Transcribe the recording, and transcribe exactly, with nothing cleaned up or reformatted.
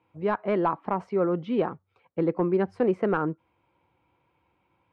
Ovvia è la frasiologia e le combinazioni semantiche